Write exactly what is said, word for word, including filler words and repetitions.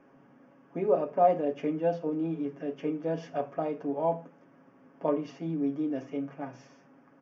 We will apply the changes only if the changes apply to all policies within the same class.